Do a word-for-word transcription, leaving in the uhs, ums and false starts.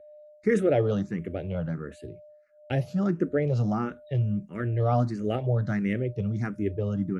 Here's what I really think about neurodiversity. I feel like the brain is a lot, and our neurology is a lot more dynamic than we have the ability to